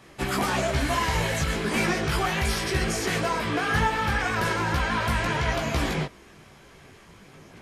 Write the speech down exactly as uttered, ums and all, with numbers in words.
Quiet nights, leaving questions in our minds.